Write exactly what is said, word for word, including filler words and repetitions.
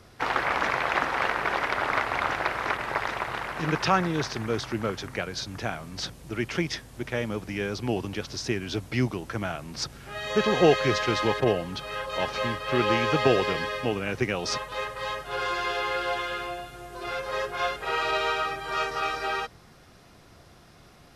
In the tiniest and most remote of garrison towns, the retreat became over the years more than just a series of bugle commands. Little orchestras were formed, often to relieve the boredom more than anything else.